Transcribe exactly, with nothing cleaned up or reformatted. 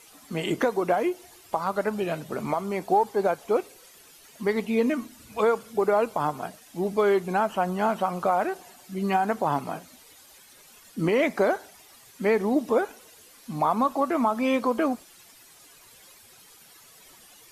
මේ එක ගොඩයි පහකට බෙදන්න පුළුවන්. මම මේ කෝප්පේ ගත්තොත් මේකේ තියෙන්නේ ඔය ගොඩවල් පහමයි. රූප වේදනා සංඥා සංකාර විඥාන පහමයි. මේක මේ රූප මම කොට මගේ කොට